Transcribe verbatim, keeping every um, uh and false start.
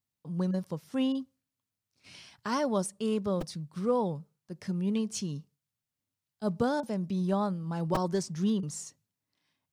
women for free. I was able to grow the community above and beyond my wildest dreams.